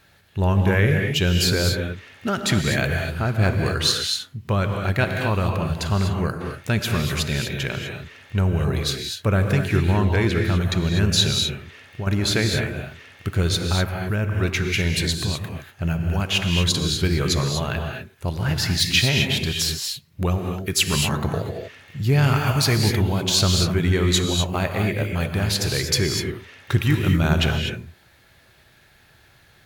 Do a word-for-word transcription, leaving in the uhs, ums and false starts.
Long day, Jen said. Not too bad. I've had worse. But I got caught up on a ton of work. Thanks for understanding, Jen. No worries. But I think your long days are coming to an end soon. Why do you say that? Because I've read Richard James's book, and I've watched most of his videos online. The lives he's changed, it's, well, it's remarkable. Yeah, I was able to watch some of the videos while I ate at my desk today, too. Could you imagine